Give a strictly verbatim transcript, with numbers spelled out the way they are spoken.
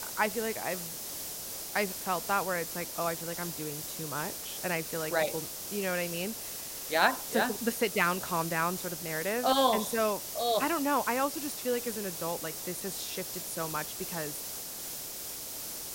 I feel like I've I've felt that where it's like, oh, I feel like I'm doing too much, and I feel like Right. people, you know what I mean? Yeah, So yeah. the sit down, calm down sort of narrative. And Oh, so I oh, don't know. I also just feel like as an adult, like this has shifted so much because